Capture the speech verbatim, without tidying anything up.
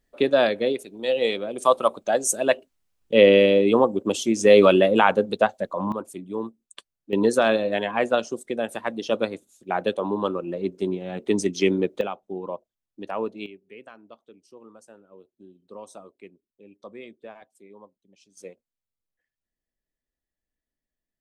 كده جاي في دماغي بقالي فترة، كنت عايز أسألك آه، يومك بتمشيه ازاي، ولا ايه العادات بتاعتك عموما في اليوم؟ بالنسبة يعني عايز اشوف كده في حد شبهي في العادات عموما، ولا ايه الدنيا؟ يعني تنزل جيم، بتلعب كورة، متعود ايه بعيد عن ضغط الشغل مثلا او الدراسة او كده؟ الطبيعي بتاعك في يومك بتمشيه ازاي؟